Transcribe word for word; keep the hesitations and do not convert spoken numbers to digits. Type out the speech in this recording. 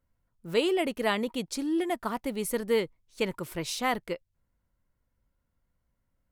வெயில் அடிக்கிற அன்னிக்கு சில்லுனு காத்து வீசுறது எனக்கு ஃப்ரெஷ்ஷா இருக்கு.